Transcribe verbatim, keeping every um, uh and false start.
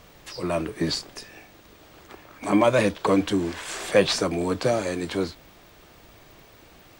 Orlando East. My mother had gone to fetch some water and it was